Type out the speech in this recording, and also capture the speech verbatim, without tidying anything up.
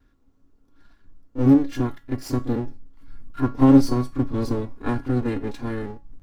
Lynchuk accepted Kapodisov's proposal after they retired.